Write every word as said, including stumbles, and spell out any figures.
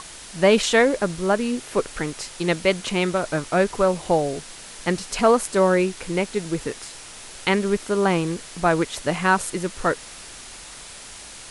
They show a bloody footprint in a bedchamber of Oakwell Hall, and tell a story connected with it, and with the lane by which the house is approached.